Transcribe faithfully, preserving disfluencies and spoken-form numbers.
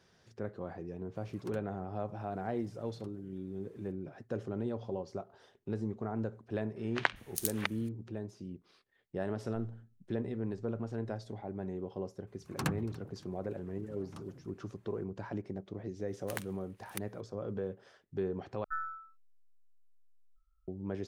في تراك واحد. يعني ما ينفعش تقول انا ه- ه- انا عايز اوصل لل- للحته الفلانيه وخلاص، لا، لازم يكون عندك بلان A وبلان B وبلان سي. يعني مثلا بلان ايه بالنسبه لك، مثلا انت عايز تروح المانيا، يبقى خلاص تركز في الالماني وتركز في المعادله الالمانيه وز- وتش- وتشوف الطرق المتاحه ليك انك تروح ازاي، سواء بامتحانات او سواء ب- بمحتوى وماجستير